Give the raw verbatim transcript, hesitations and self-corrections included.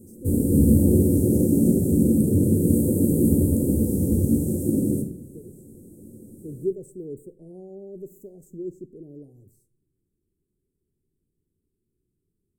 Forgive us, Lord, for all the false worship in our lives.